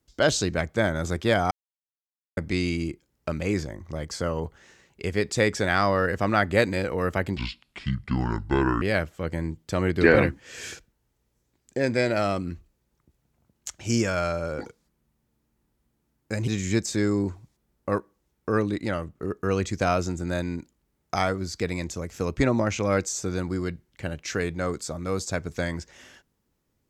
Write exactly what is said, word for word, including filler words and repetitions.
especially back then. I was like, yeah, I'd be amazing. Like, so if it takes an hour, if I'm not getting it, or if I can just keep doing it better. Yeah, fucking tell me to do yeah. it better. And then um, he uh, then he did jiu-jitsu or early, you know, early two thousands, and then I was getting into like Filipino martial arts. So then we would kind of trade notes on those type of things.